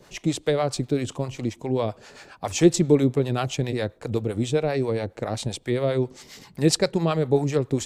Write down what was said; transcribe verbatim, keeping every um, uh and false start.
speváci, ktorí skončili školu a, a všetci boli úplne nadšení, jak dobre vyzerajú a jak krásne spievajú. Dneska tu máme bohužiaľ tú